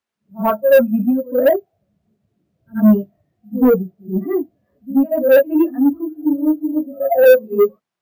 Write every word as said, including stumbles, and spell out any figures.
তারপরে ভিডিও করে আমি দিয়ে দিচ্ছি। হ্যাঁ, যেটা বলছি আমি খুব সুন্দর সুন্দর